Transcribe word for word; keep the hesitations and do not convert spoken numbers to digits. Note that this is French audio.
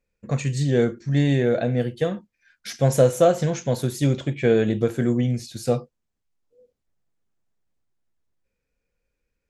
Quand tu dis euh, poulet euh, américain, je pense à ça. Sinon, je pense aussi aux trucs, euh, les Buffalo Wings, tout ça.